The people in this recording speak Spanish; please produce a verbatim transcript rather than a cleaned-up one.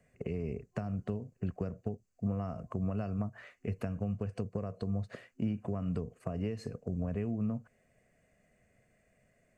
eh, tanto el cuerpo como, la, como el alma están compuestos por átomos, y cuando fallece o muere uno,